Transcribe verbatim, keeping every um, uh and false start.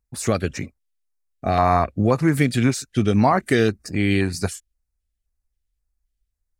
strategy. Uh, what we've introduced to the market is the